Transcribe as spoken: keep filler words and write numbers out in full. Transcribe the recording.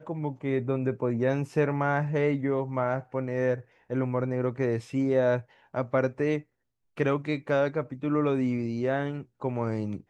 como que donde podían ser más ellos, más poner el humor negro que decías. Aparte, creo que cada capítulo lo dividían como en